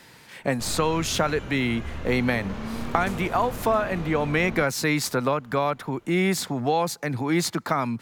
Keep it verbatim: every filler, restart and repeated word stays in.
And so shall it be. Amen. I am the Alpha and the Omega, says the Lord God, who is, who was, and who is to come,